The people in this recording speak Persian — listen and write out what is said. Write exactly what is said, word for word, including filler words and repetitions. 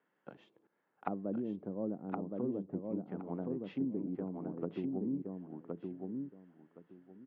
داشت. اولی انتقال عناصر و تکنیک هنر چین به ایران بود و دومی